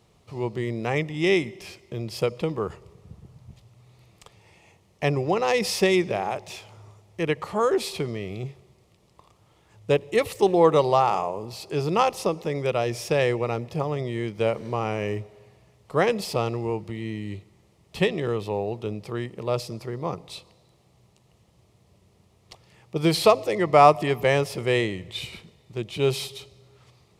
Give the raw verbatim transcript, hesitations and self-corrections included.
who will be ninety-eight in September. And when I say that, it occurs to me that if the Lord allows is not something that I say when I'm telling you that my grandson will be ten years old in three, less than three months. But there's something about the advance of age that just